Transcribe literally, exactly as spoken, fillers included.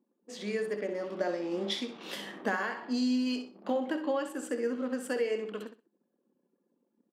dias, dependendo da lente, tá? E conta com a assessoria do professor Enio.